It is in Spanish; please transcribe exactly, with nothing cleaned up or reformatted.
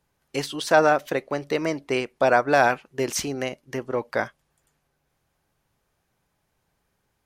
Es usada frecuentemente para hablar del cine de Broca.